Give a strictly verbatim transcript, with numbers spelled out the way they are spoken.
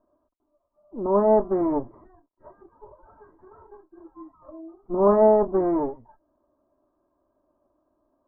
nueve, nueve,